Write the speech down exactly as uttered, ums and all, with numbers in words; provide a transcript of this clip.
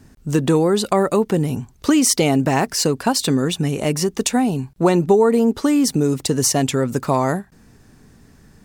The doors are opening. Please stand back so customers may exit the train. When boarding, please move to the center of the car.